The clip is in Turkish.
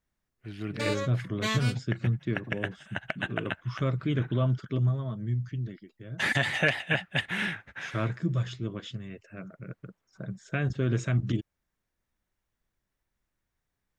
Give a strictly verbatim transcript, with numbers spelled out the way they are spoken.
Özür dilerim. Estağfurullah canım, sıkıntı yok, olsun. Ee, Bu şarkıyla kulağımı tırmalaman mümkün değil ya. Şarkı başlı başına yeter. Sen, sen söylesen bil.